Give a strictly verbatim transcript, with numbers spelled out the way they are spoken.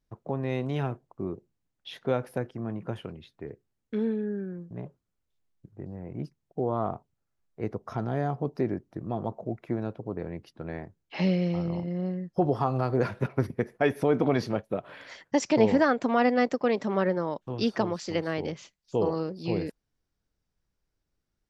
箱根にはく、宿泊先もにかしょにして、うん。ね。でね、いっこは、えっと、金谷ホテルって、まあまあ高級なとこだよね、きっとね。へあの、え。ほぼ半額だったので、はい、そういうとこにしました。確かに普そう。段泊まれないところに泊まるのそうそういいかもしれそうそう。ないです。そう、そういう。そうです。